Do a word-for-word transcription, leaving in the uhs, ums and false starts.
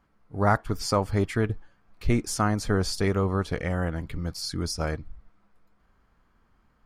Racked with self-hatred, Kate signs her estate over to Aaron and commits suicide.